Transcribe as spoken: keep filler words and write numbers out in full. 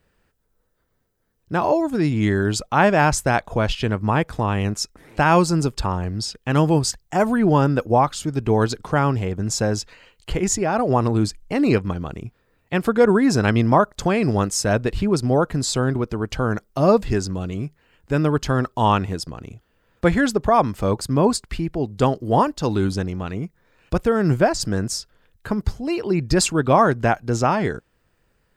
Now, over the years, I've asked that question of my clients thousands of times, and almost everyone that walks through the doors at Crown Haven says, Casey, I don't want to lose any of my money. And for good reason. I mean, Mark Twain once said that he was more concerned with the return of his money than the return on his money. But here's the problem, folks. Most people don't want to lose any money, but their investments completely disregard that desire.